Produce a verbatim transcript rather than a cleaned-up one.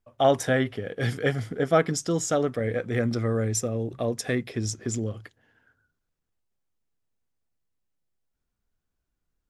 I'll take it. If if if I can still celebrate at the end of a race, I'll I'll take his his luck.